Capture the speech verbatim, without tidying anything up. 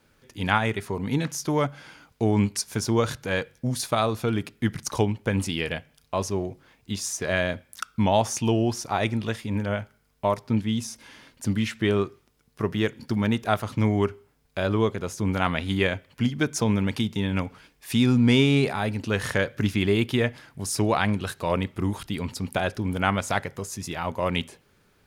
in eine Reform hineinzutun und versucht, äh, Ausfälle völlig überzukompensieren. Also ist es äh, masslos eigentlich in einer Art und Weise. Zum Beispiel probiert man nicht einfach nur äh, schauen, dass die Unternehmen hier bleiben, sondern man gibt ihnen noch viel mehr eigentlich äh, Privilegien, die es so eigentlich gar nicht brauchte. Und zum Teil die Unternehmen sagen, dass sie sie auch gar nicht